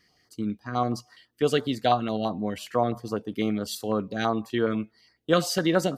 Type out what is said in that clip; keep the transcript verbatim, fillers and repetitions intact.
fifteen pounds. Feels like he's gotten a lot more strong. Feels like the game has slowed down to him. He also said he doesn't